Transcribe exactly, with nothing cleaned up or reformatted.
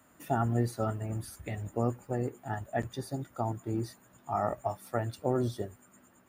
Family surnames in Berkeley and adjacent counties are of French origin.